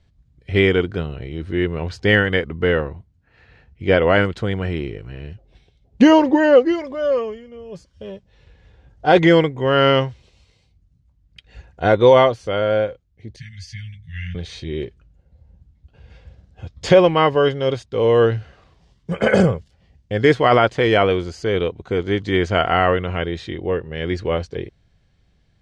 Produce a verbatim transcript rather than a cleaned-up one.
head of the gun. You feel me? I'm staring at the barrel. He got it right in between my head, man. Get on the ground, get on the ground. You know what I'm saying? I get on the ground. I go outside. He tell me to sit on the ground and shit. I tell him my version of the story. And this while I tell y'all it was a setup, because it's just how I already know how this shit work, man. At least where I stay.